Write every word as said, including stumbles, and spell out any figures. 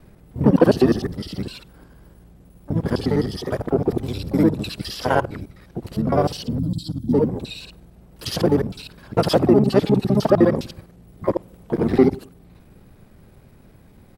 Muitas vezes, muitas vezes é como Deus que sabe o que nós não sabemos. Sabemos. Nós sabemos aquilo que não sabemos. Com efeito,